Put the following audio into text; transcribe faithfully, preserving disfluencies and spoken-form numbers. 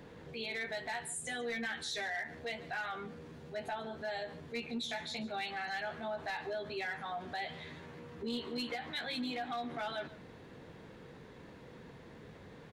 theater, but that's still, we're not sure. With um, with all of the reconstruction going on, I don't know if that will be our home, but we, we definitely need a home for all of